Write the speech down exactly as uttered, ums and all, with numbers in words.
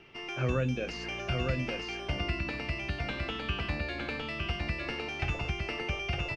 Horrendous. Horrendous.